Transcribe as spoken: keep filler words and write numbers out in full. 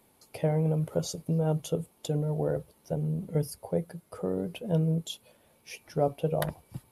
Carrying an impressive amount of dinnerware, but then an earthquake occurred and she dropped it all.